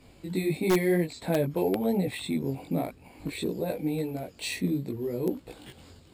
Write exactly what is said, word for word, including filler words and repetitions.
to do here is tie a bowl in if she will not, if she'll let me and not chew the rope.